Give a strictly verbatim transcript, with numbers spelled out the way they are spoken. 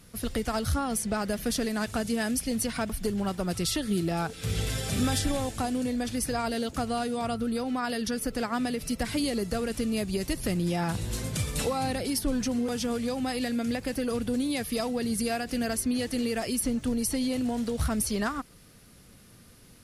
في القطاع الخاص بعد فشل انعقادها أمس لانسحاب وفد المنظمة الشغيلة. مشروع قانون المجلس الأعلى للقضاء يعرض اليوم على الجلسة العامة الافتتاحية للدورة النيابية الثانية. ورئيس الجمهورية وجه اليوم إلى المملكة الأردنية في أول زيارة رسمية لرئيس تونسي منذ خمسين عام.